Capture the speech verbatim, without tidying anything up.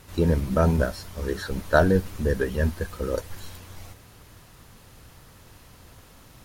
Tienen bandas horizontales de brillantes colores.